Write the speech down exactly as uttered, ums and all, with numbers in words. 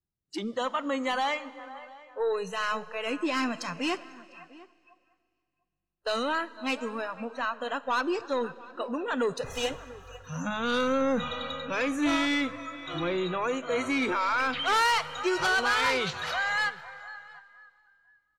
Chính tớ phát minh ra đấy. Ôi dào, cái đấy thì ai mà chả biết. Tớ á, ngay từ hồi học mẫu giáo tớ đã quá biết rồi. Cậu đúng là đồ trận tiến. À, cái gì? Mày nói cái gì hả? Ê, cứu tớ này.